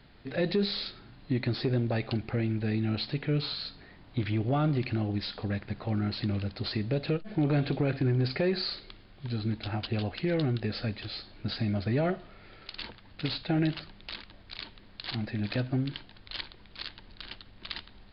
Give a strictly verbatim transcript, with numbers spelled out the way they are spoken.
Edges, you can see them by comparing the inner stickers. If you want, you can always correct the corners in order to see it better. We're going to correct it in this case. We just need to have yellow here and these edges the same as they are. Just turn it until you get them.